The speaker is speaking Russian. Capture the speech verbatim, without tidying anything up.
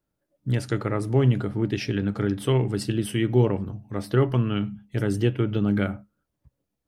Несколько разбойников вытащили на крыльцо Василису Егоровну, растрепанную и раздетую до нога.